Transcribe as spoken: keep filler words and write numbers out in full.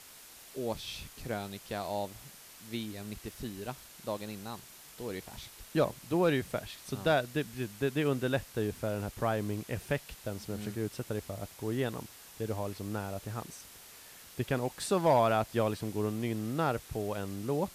årskrönika av V M nittiofyra dagen innan. Då är det ju färskt. Ja, då är det ju färskt. Så ja. där, det, det, det underlättar ju för den här priming-effekten som jag mm. försöker utsätta dig för att gå igenom. Det du har liksom nära till hands. Det kan också vara att jag liksom går och nynnar på en låt